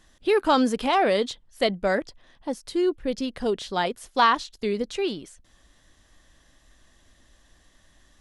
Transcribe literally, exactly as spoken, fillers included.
"Here comes a carriage," said Bert, as two pretty coach lights flashed through the trees.